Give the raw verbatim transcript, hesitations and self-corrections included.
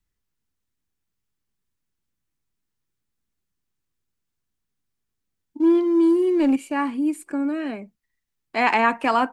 Menina, eles se arriscam, né? É, é aquela